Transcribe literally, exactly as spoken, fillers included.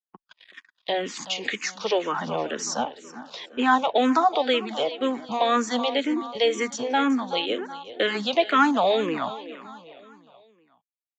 E, çünkü Çukurova hani orası. Yani ondan dolayı bile bu malzemelerin lezzetinden dolayı e, yemek aynı olmuyor.